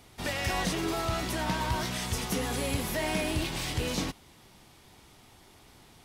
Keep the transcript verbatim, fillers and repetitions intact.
Quand je m'endors, tu te réveilles et je